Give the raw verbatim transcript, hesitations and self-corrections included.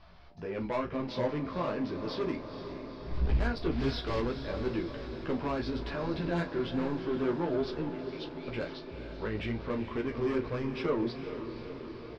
They embark on solving crimes in the city. The cast of Miss Scarlet and the Duke comprises talented actors known for their roles in projects, ranging from critically acclaimed shows